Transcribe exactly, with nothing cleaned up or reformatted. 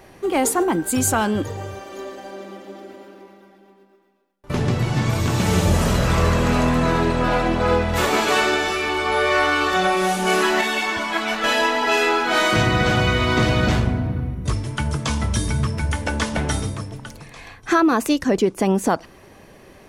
嘅新聞資訊。哈馬斯拒絕證實